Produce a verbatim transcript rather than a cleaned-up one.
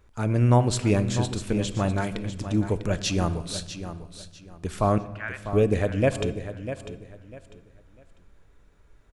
I'm enormously anxious to finish my night at the Duke of Bracciano's. They found where they had left it.